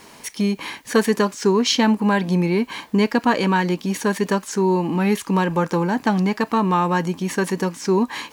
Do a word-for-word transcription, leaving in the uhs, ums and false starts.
की सचेतक छु श्याम कुमार घिमिरे, नेकपा एमालेकी सचेतक छु महेश कुमार बर्तौला, ताङ नेकपा माओवादीकी सचेतक छु